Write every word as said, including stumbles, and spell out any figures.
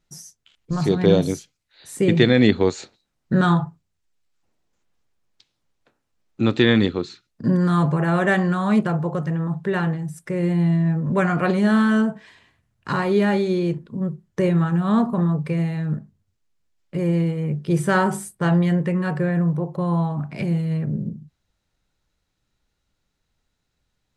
más o Siete menos. años. ¿Y Sí, tienen hijos? no, No tienen hijos. no, por ahora no y tampoco tenemos planes. Que, bueno, en realidad ahí hay un tema, ¿no? Como que eh, quizás también tenga que ver un poco. eh,